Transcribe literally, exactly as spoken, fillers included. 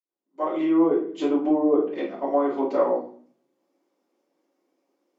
Bartley Road, Jelebu Road and Amoy Hotel.